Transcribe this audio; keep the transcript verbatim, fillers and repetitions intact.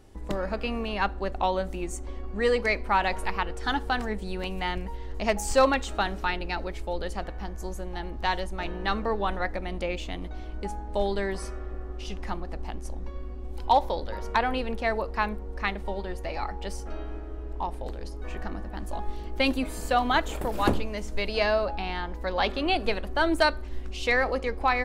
for hooking me up with all of these really great products. I had a ton of fun reviewing them. I had so much fun finding out which folders had the pencils in them. That is my number one recommendation, is folders should come with a pencil. All folders. I don't even care what kind of folders they are. Just all folders should come with a pencil. Thank you so much for watching this video and for liking it. Give it a thumbs up, share it with your choir